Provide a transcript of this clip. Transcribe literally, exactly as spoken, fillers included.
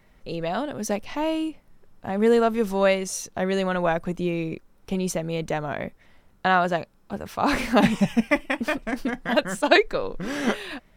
email, and it was like, hey, I really love your voice. I really want to work with you. Can you send me a demo? And I was like, what the fuck? Like, that's so cool.